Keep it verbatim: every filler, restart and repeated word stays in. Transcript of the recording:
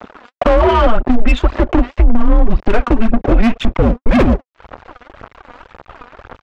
Ah, tem um bicho se aproximando. Será que eu devo correr, tipo,